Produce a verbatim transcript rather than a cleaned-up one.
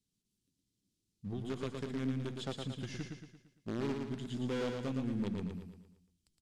Бул жака келгенимде чачым түшүп, ооруп бир жылдай абдан уймодум.